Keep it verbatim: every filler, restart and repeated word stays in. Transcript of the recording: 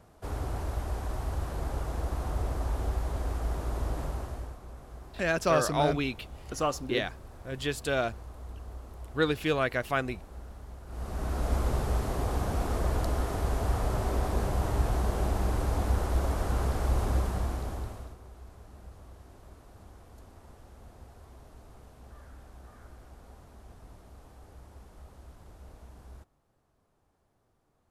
Yeah, that's awesome. All man. week. That's awesome, dude. Yeah, I just uh, really feel like I finally.